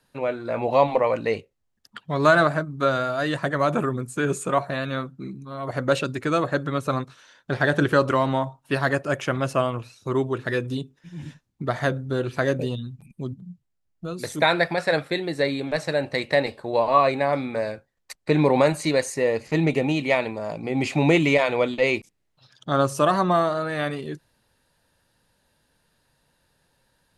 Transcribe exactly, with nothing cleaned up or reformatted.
ولا مغامرة ولا ايه؟ والله انا بحب آه، اي حاجه ما عدا الرومانسيه الصراحه، يعني ما بحبهاش قد كده. بحب مثلا الحاجات اللي فيها دراما، في حاجات اكشن مثلا الحروب والحاجات دي. بحب الحاجات دي يعني و- بس بس انت عندك مثلا فيلم زي مثلا تايتانيك، هو اه اي نعم، آه، فيلم رومانسي بس آه، فيلم جميل يعني، ما م- مش ممل يعني ولا ايه؟ انا الصراحه ما أنا يعني